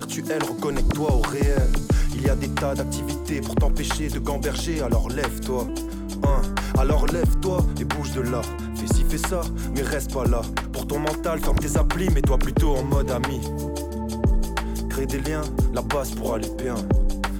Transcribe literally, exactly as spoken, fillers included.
virtuel, reconnecte-toi au réel. Il y a des tas d'activités pour t'empêcher de gamberger, alors lève-toi, hein. Alors lève-toi et bouge de là. Fais ci, fais ça, mais reste pas là. Pour ton mental, ferme tes applis, mets-toi plutôt en mode ami. Crée des liens, la base pour aller bien.